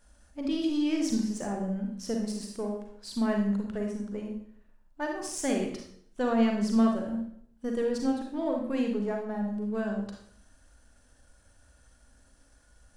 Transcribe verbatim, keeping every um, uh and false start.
"Indeed he is, Missus Allen," said Missus Thorpe, smiling complacently. "I must say it, though I am his mother, that there is not a more agreeable young man in the world."